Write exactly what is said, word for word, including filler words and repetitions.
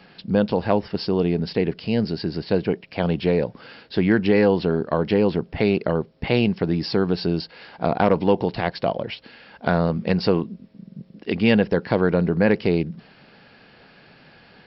mental health facility in the state of Kansas is the Sedgwick County Jail. So your jails are our jails are pay are paying for these services uh, out of local tax dollars. Um, and so, again, if they're covered under Medicaid,